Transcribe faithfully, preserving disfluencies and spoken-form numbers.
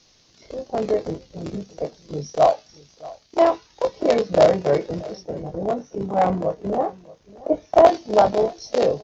two hundred eighty-six results. Now, look here is very, very interesting. Everyone see where I'm looking at? It says level two.